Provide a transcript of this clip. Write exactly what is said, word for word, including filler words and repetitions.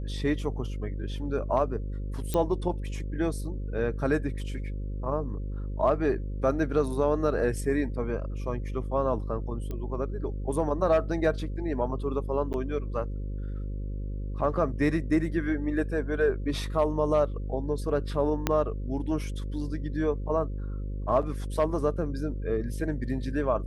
şey çok hoşuma gidiyor. Şimdi abi futsalda top küçük biliyorsun. E, kale de küçük. Tamam mı? Abi ben de biraz o zamanlar e, seriyim tabii. Şu an kilo falan aldık. Hani kondisyonumuz o kadar değil. O zamanlar harbiden gerçekten iyiyim. Amatörde falan da oynuyorum zaten. Kankam deli deli gibi millete böyle beşik almalar, ondan sonra çalımlar, vurduğun şu top hızlı gidiyor falan. Abi futsalda zaten bizim e, lisenin birinciliği vardı.